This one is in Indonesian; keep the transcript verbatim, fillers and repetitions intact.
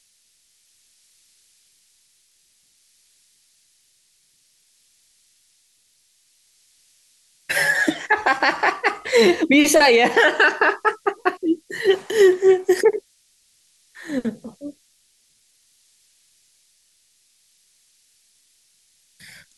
Bisa ya.